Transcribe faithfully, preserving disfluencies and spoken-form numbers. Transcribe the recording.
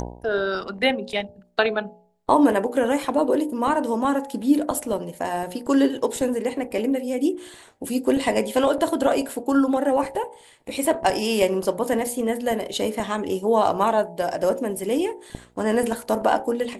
آه، قدامك يعني تختاري منهم. اه، ما انا بكره رايحه بقى، بقول لك المعرض هو معرض كبير اصلا، ففي كل الاوبشنز اللي احنا اتكلمنا فيها دي، وفي كل الحاجات دي، فانا قلت اخد رايك في كله مره واحده، بحيث ابقى ايه يعني مظبطه نفسي نازله شايفه هعمل ايه. هو معرض ادوات منزليه، وانا نازله اختار بقى كل الحاجات